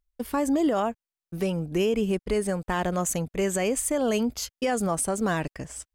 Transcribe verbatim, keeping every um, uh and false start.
faz melhor: vender e representar a nossa empresa excelente e as nossas marcas.